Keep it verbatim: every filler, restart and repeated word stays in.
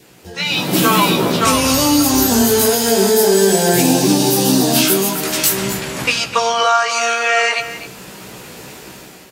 People, are you ready?